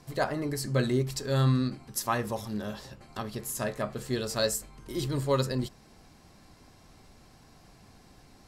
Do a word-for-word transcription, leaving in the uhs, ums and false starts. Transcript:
wieder einiges überlegt. Ähm, zwei Wochen äh, habe ich jetzt Zeit gehabt dafür. Das heißt, ich bin froh, dass endlich